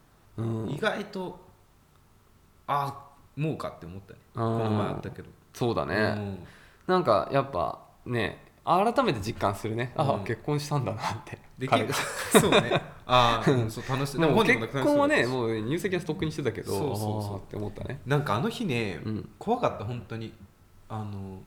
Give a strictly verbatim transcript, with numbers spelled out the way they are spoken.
うん、意外とあもうかって思ったね。この前あったけど。そうだね、うん、なんかやっぱね改めて実感するね、うん、あ結婚したんだなってで彼がそうねあそう楽しい。でも結婚はねもう入籍はストックにしてたけどそうそうそうって思ったね。なんかあの日ね、うん、怖かった本当に。あの